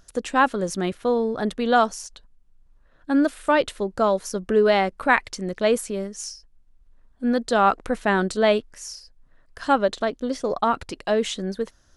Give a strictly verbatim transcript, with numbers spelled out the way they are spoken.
the travellers may fall and be lost, and the frightful gulfs of blue air cracked in the glaciers, and the dark profound lakes, covered like little Arctic oceans with